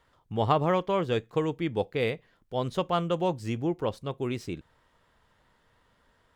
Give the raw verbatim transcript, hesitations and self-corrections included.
মহাভাৰতৰ যক্ষৰূপী বকে পঞ্চপাণ্ডৱক যিবোৰ প্ৰশ্ন কৰিছিল